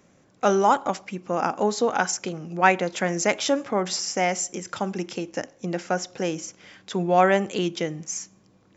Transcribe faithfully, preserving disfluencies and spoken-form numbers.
A lot of people are also asking why the transaction process is complicated in the first place to warrant agents